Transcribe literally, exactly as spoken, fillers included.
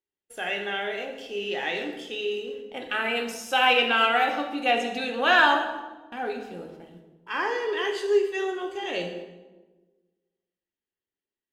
Sayonara and Key. I am Key. And I am Sayonara. I hope you guys are doing well. How are you feeling, friend? I am actually feeling okay.